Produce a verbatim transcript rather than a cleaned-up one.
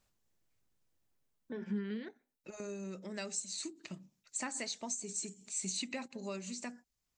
Mhm. Euh, on a aussi soupe. Ça, c'est, je pense, c'est c'est- c'est super pour euh, juste